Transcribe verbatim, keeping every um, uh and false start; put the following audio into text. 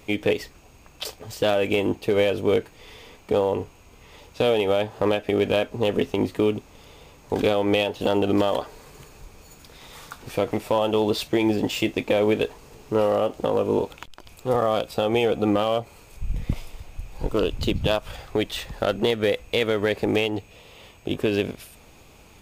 new piece. Start again, two hours work gone. So anyway, I'm happy with that, everything's good. We'll go and mount it under the mower. If I can find all the springs and shit that go with it. Alright, I'll have a look. Alright, so I'm here at the mower. I've got it tipped up, which I'd never ever recommend, because if